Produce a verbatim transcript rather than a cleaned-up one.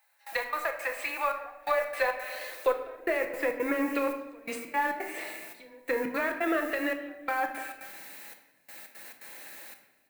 del uso excesivo de fuerza por parte de los elementos policiales, quienes en lugar de mantener la paz